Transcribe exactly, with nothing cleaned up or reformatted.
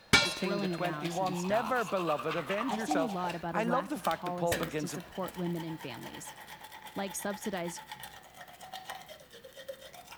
sixteen to twenty-one, never, beloved, avenge yourself. I love the fact that Paul begins to support women and families, like subsidized